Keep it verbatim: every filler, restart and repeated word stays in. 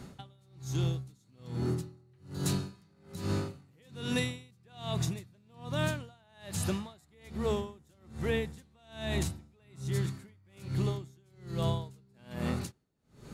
silence of the snow. Hear the lead dogs neath the northern lights. The muskeg roads are afraid to bite. The glacier's creeping closer all the time.